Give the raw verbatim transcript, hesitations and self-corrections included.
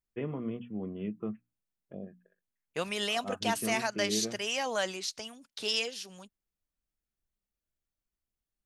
extremamente bonita. É, Eu me a lembro que a região Serra da inteira. Estrela, eles têm um queijo muito